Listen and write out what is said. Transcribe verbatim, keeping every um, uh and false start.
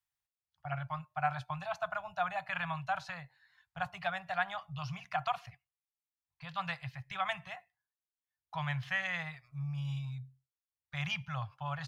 Para, para responder a esta pregunta habría que remontarse prácticamente al año dos mil catorce, que es donde efectivamente comencé mi periplo por